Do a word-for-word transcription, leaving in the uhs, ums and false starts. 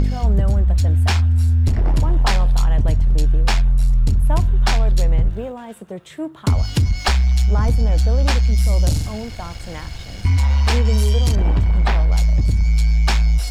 control no one but themselves. One final thought I'd like to leave you with. Self-empowered women realize that their true power lies in their ability to control their own thoughts and actions, leaving little need to control others.